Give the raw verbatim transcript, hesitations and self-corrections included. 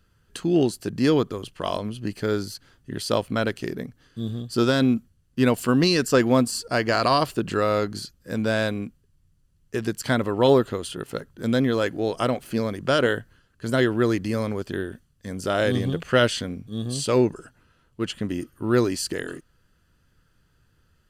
tools to deal with those problems because you're self-medicating. Mm-hmm. So then, you know, for me, it's like once I got off the drugs and then it, it's kind of a roller coaster effect. And then you're like, well, I don't feel any better because now you're really dealing with your anxiety mm-hmm. and depression mm-hmm. sober, which can be really scary.